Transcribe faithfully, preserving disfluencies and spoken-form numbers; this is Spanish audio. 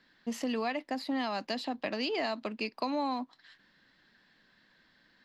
Ese lugar es casi una batalla perdida, porque cómo,